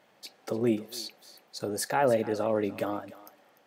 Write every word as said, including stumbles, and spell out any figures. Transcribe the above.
the leaves. So the skylight is already gone.